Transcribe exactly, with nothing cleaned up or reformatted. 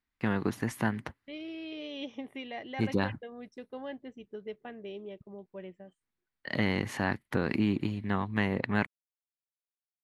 que me gustes tanto. Sí, sí, la, la Y ya, recuerdo mucho como antecitos de pandemia, como por esas. exacto, y, y no, me, me